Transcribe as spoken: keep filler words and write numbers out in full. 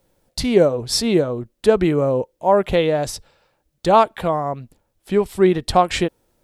T O C O W O R K S dot com. Feel free to talk shit